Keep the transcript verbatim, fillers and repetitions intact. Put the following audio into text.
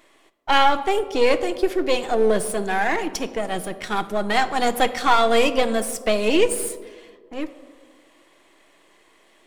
Oh, thank you. Thank you for being a listener. I take that as a compliment when it's a colleague in the space. I